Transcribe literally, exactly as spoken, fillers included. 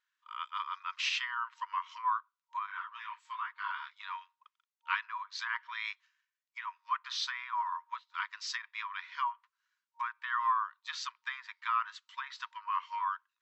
I'm, I'm sharing from my heart, but I really don't feel like I, you know, I know exactly, you know, what to say or what I can say to be able to help. But there are just some things that God has placed upon my heart